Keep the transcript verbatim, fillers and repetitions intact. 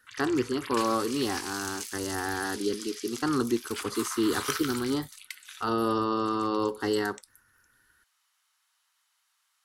kan biasanya kalau ini ya uh, kayak Dian Gibbs ini kan lebih ke posisi apa sih namanya uh, kayak